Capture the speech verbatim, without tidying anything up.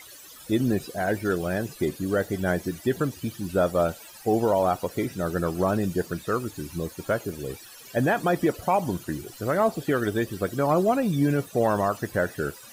in this Azure landscape, you recognize that different pieces of a overall application are going to run in different services most effectively. And that might be a problem for you. Because I also see organizations like, no, I want a uniform architecture